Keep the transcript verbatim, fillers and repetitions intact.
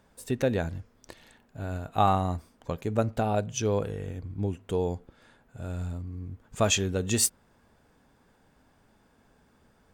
queste italiane eh, ha qualche vantaggio, è molto eh, facile da gestire.